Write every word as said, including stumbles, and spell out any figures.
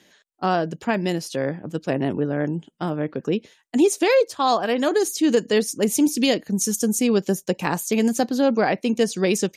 uh, the prime minister of the planet, we learn uh, very quickly. And he's very tall. And I noticed, too, that there's there seems to be a consistency with this, the casting in this episode, where I think this race of